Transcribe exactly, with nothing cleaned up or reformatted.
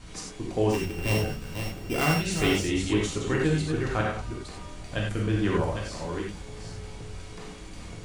Pausing the moment, the Army's thesis which the Britons could type and familiarise our